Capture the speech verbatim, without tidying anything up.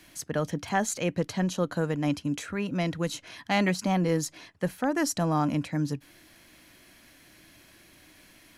hospital to test a potential COVID nineteen treatment, which I understand is the furthest along in terms of